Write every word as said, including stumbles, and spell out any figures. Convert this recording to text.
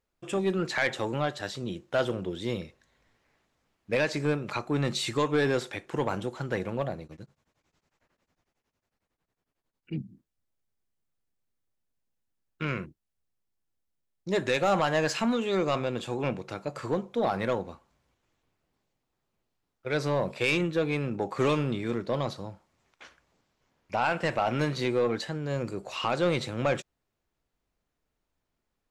쪽에는 잘 적응할 자신이 있다 정도지, 내가 지금 갖고 있는 직업에 대해서 백 퍼센트 만족한다 이런 건 아니거든. 음. 근데 내가 만약에 사무직을 가면은 적응을 못할까? 그건 또 아니라고 봐. 그래서 개인적인 뭐 그런 이유를 떠나서 나한테 맞는 직업을 찾는 그 과정이 정말 중-